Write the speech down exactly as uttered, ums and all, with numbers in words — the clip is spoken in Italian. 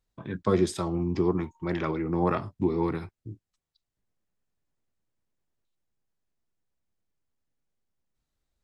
e poi ci sta un giorno in cui magari lavori un'ora, due ore.